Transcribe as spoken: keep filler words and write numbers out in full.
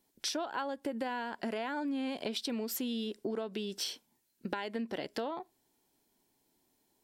Čo ale teda reálne ešte musí urobiť Biden preto,